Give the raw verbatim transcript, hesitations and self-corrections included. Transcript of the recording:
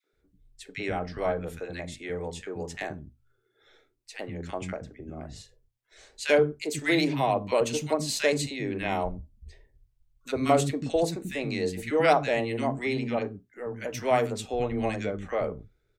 to be our driver for the next year or two or ten. ten-year contract would be nice. So it's really hard, but I just want to say to you now, the most important thing is if you're out there and you're not really got a, a drive at all and you want to go pro,